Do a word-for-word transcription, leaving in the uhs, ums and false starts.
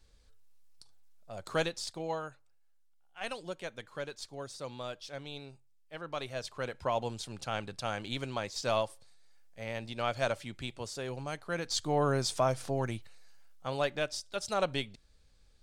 Uh, credit score. I don't look at the credit score so much. I mean, everybody has credit problems from time to time, even myself. And, you know, I've had a few people say, well, my credit score is five forty. I'm like, that's that's not a big deal.